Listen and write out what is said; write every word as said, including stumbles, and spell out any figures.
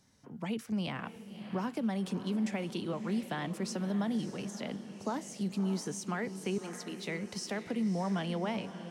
right from the app. Rocket Money can even try to get you a refund for some of the money you wasted. Plus, you can use the Smart Savings feature to start putting more money away.